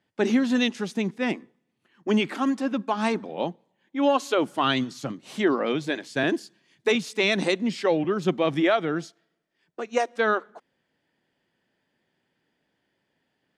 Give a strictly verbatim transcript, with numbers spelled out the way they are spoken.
But here's an interesting thing. When you come to the Bible, you also find some heroes, in a sense. They stand head and shoulders above the others, but yet they're